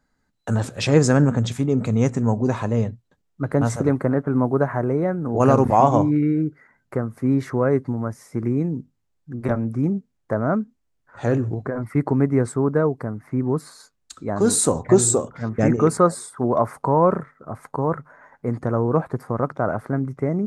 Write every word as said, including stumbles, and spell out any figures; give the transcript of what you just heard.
انا ف- شايف زمان ما كانش فيه الامكانيات الموجوده حاليا ما كانش في مثلا، الامكانيات الموجوده حاليا، ولا وكان في ربعها. كان في شويه ممثلين جامدين. تمام. حلو. وكان في كوميديا سودا، وكان في بص يعني قصه كان قصه كان في يعني. قصص وافكار افكار. انت لو رحت اتفرجت على الافلام دي تاني